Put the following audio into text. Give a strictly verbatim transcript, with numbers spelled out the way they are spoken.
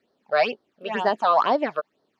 right? Because yeah. that's all I've ever